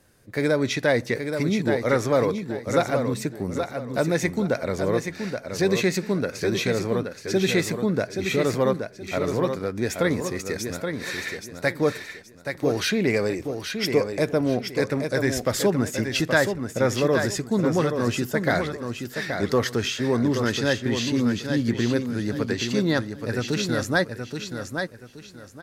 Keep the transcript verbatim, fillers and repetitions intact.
Когда вы читаете Когда книгу, вы читаете разворот книгу, за разворот, одну секунду. За одну одна секунда, разворот. Секунда, следующая секунда, следующий разворот. Следующая секунда, еще разворот. А разворот — это две страницы, естественно. Так вот, Пол Шилли говорит, что этому, этому, этой способности читать разворот за секунду может научиться каждый. И то, что с чего нужно начинать при чтении книги при методе подочтения, это точно знать, это точно знать, это точно знать.